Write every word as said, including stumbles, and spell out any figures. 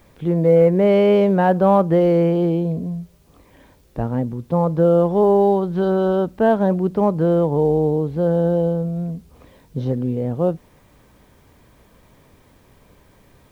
plus m'aimer m'adonder. Par un bouton de rose, par un bouton de rose, je lui ai refait